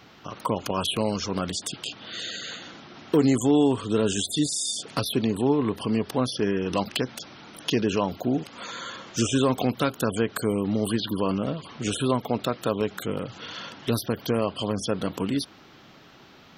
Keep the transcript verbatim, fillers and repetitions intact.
corporation journalistique. Au niveau de la justice, à ce niveau, le premier point, c'est l'enquête qui est déjà en cours. Je suis en contact avec euh, mon vice-gouverneur, je suis en contact avec euh, l'inspecteur provincial de la police.